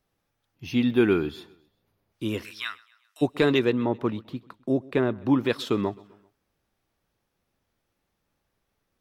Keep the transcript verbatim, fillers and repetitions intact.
Gilles Deleuze. Et rien, aucun événement politique, aucun bouleversement